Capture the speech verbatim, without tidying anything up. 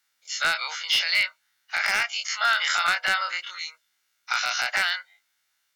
מצווה באופן שלם, הכאת יטמע מחמת דם הבתולין, אך החתן